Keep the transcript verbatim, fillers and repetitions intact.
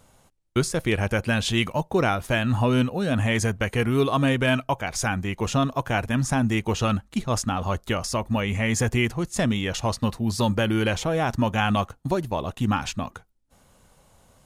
Összeférhetetlenség akkor áll fenn, ha ön olyan helyzetbe kerül, amelyben akár szándékosan, akár nem szándékosan kihasználhatja a szakmai helyzetét, hogy személyes hasznot húzzon belőle saját magának vagy valaki másnak.